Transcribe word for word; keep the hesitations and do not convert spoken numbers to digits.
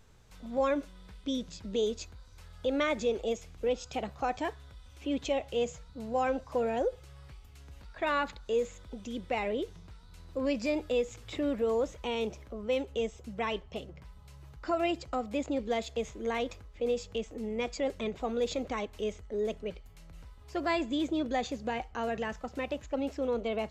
warm peach beige, imagine is rich terracotta, future is warm coral, craft is deep berry, vision is true rose, and whim is bright pink. Coverage of this new blush is light, finish is natural, and formulation type is liquid. So guys, these new blushes by Hourglass Cosmetics coming soon on their website.